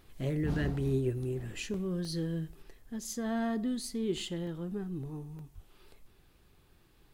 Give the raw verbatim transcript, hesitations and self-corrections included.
Elle m'habille mille choses à sa douce et chère maman.